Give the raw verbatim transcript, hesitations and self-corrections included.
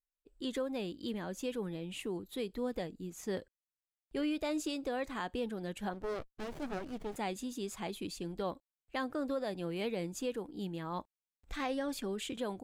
一周内疫苗接种人数最多的一次。由于担心德尔塔变种的传播，白富豪一直在积极采取行动，让更多的纽约人接种疫苗。他还要求市政